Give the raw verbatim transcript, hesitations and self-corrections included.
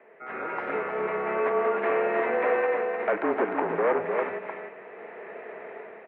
Altos del Condor.